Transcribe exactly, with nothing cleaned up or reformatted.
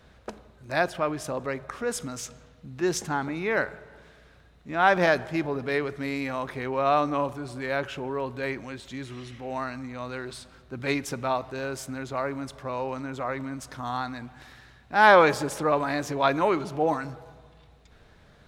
And that's why we celebrate Christmas this time of year. You know, I've had people debate with me, okay, well, I don't know if this is the actual real date in which Jesus was born. You know, there's debates about this, and there's arguments pro, and there's arguments con, and I always just throw up my hand and say, well, I know he was born.